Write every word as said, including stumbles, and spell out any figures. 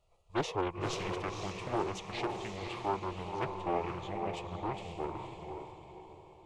Weshalb messe ich der Kultur als beschäftigungsfördernden Sektor eine so große Bedeutung bei?